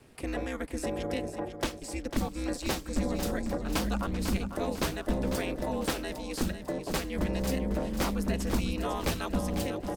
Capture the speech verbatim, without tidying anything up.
In America's if you did. You see the problem is you, cause you're a prick. I know that I'm your scapegoat whenever the rain pours, whenever you slip, when you're in the tip. I was there to lean on when I was a kid.